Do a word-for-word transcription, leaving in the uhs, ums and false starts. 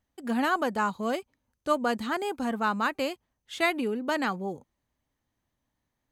ઘણા બધા હોય તો બધાને ભરવા માટે શેડ્યુલ બનાવવો.